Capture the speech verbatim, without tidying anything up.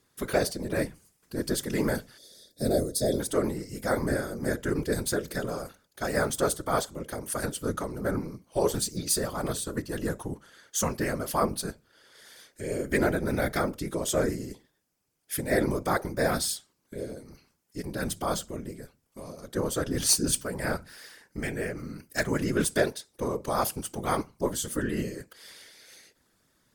for Christian i dag. Det, det skal lige med. Han er jo i talende stund i, i gang med, med at dømme det, han selv kalder karrierens største basketballkamp for hans vedkommende mellem Horsens I C og Randers, så vidt jeg lige har kunne sondere mig frem til. Øh, vinder den her kamp, de går så i finalen mod Bakken Bears øh, i den danske basketballliga. Og det var så et lille sidespring her. Men øh, er du alligevel spændt på, på aftens program, hvor vi selvfølgelig øh,